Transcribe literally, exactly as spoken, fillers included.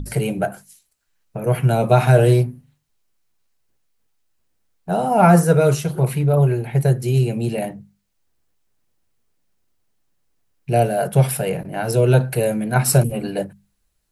كريم بقى. فروحنا بحري. اه عزة بقى والشيخ وفيه بقى والحتت دي جميلة يعني. لا لا تحفة يعني، عايز اقول لك من احسن